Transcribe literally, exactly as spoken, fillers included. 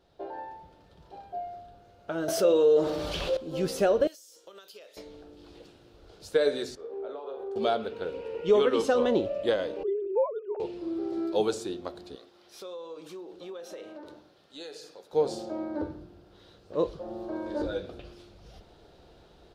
Uh, so, you sell this or not yet? There is a lot of American. You already Europe, sell many? Yeah. Overseas marketing. So, you U S A? Yes, of course. Oh.